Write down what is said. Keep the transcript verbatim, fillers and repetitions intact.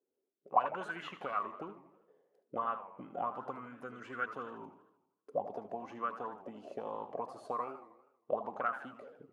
alebo zvýši kvalitu, no a, a potom ten užívateľ, alebo ten používateľ tých uh, procesorov alebo grafík